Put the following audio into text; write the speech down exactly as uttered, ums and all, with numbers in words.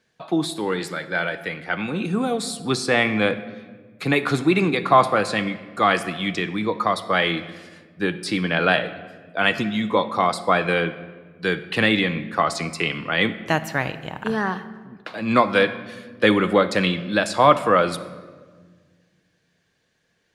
Couple stories like that, I think, haven't we? Who else was saying that Connect? Because we didn't get cast by the same guys that you did. We got cast by the team in L A, and I think you got cast by the the Canadian casting team, right? That's right. Yeah. Yeah. And not that they would have worked any less hard for us,